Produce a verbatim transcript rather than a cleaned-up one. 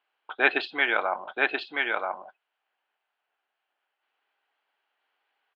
Kuzeye teslim ediyor adamlar. Kuzeye teslim ediyor adamlar.